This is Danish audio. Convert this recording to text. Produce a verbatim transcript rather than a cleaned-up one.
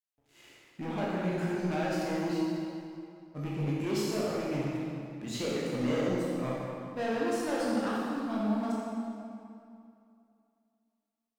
Nu holder vi køkken meget stadig, og vi kan have gæster, og vi kan betale for maden. Og hvad er det, der skal som aften om morgenen?